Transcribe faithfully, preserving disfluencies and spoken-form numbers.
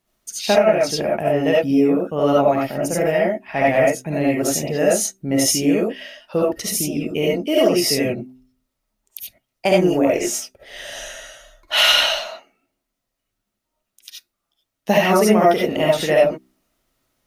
Shout out Amsterdam. I love you. I love all my friends that are there. Hi guys. I know you're listening to this. Miss you. Hope to see you in Italy soon. Anyways. The housing market in Amsterdam